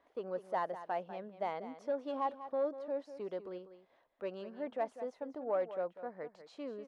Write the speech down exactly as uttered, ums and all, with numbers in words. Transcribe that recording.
Nothing would satisfy him then till he had clothed her suitably, bringing her dresses from the wardrobe for her to choose,